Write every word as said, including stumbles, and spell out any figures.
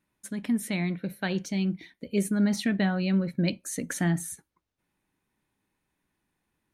concerned with fighting the Islamist rebellion with mixed success.